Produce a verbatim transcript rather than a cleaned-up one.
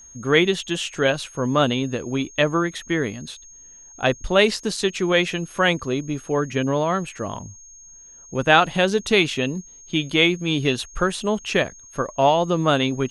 greatest distress for money that we ever experienced, I placed the situation frankly before General Armstrong. Without hesitation, he gave me his personal check for all the money which